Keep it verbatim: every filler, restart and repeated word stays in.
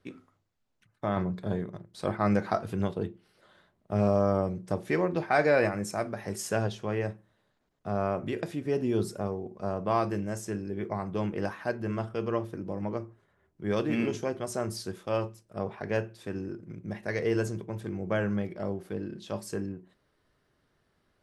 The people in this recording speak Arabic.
فاهمك، ايوه بصراحة عندك حق في النقطة دي. آه طب في برضو حاجة يعني ساعات بحسها شوية. آه بيبقى في فيديوز او آه بعض الناس اللي بيبقوا عندهم الى حد ما خبرة في البرمجة، بيقعدوا يقولوا امم. شوية مثلا صفات او حاجات في ال- محتاجة ايه لازم تكون في المبرمج او في الشخص